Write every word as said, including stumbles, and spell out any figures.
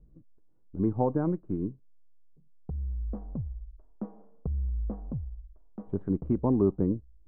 Let me hold down the key. Just going to keep on looping.